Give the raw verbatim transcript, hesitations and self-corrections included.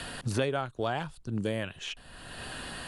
Zadok laughed and vanished.